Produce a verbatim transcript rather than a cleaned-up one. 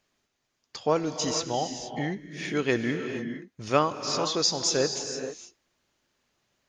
trois lotissement U Furelu, vingt, cent soixante-sept,